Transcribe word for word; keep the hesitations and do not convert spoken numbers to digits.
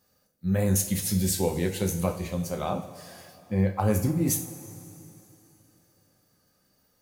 męski w cudzysłowie przez dwa tysiące lat, ale z drugiej strony